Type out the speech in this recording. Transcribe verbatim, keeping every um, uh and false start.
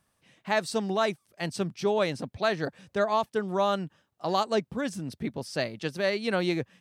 have some life and some joy and some pleasure. They're often run a lot like prisons, people say. Just, you know, you